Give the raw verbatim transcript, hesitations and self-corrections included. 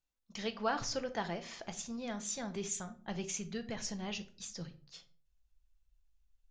Grégoire Solotareff a signé ainsi un dessin avec ces deux personnages historiques.